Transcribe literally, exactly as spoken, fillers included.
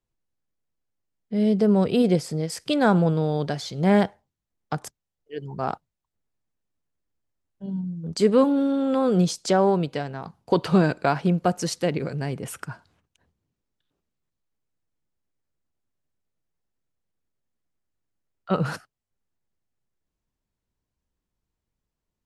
えーでもいいですね。好きなものだしね。集めるのが。うん、自分のにしちゃおうみたいなことが頻発したりはないですか？うん